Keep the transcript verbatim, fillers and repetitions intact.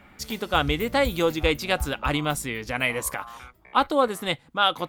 式とかめでたい行事がいちがつありますじゃないですか。あとはですね、まあ今